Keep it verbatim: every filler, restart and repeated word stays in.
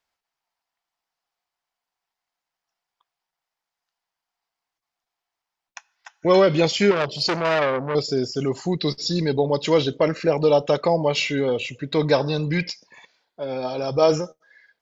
Ouais, ouais, bien sûr, hein, tu sais, moi, euh, moi c'est, c'est le foot aussi, mais bon, moi, tu vois, j'ai pas le flair de l'attaquant, moi, je suis, euh, je suis plutôt gardien de but euh, à la base.